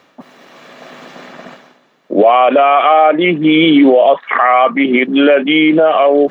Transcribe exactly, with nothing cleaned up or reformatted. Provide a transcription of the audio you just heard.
وعلى آله وأصحابه الذين أوفوا